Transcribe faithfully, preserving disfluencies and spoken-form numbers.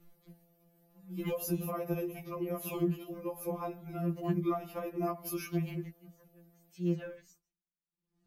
Jedoch sind Weiterentwicklungen erfolgt, um noch vorhandene Ungleichheiten abzuschwächen.